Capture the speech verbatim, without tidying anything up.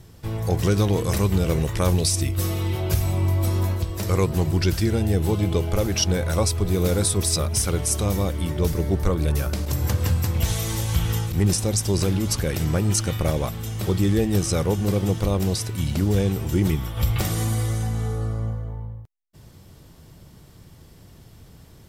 Ogledalo rodne ravnopravnosti. Rodno budžetiranje vodi do pravične raspodjele resursa, sredstava i dobrog upravljanja. Ministarstvo za ljudska i manjinska prava, Odjeljenje za rodnu ravnopravnost i U N Women.